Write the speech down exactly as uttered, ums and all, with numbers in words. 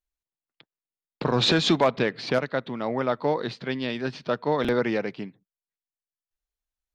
Prozesu batek zeharkatu nauelako estreina idatzitako eleberriarekin.